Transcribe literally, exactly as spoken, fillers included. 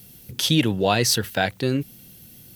key to why surfactant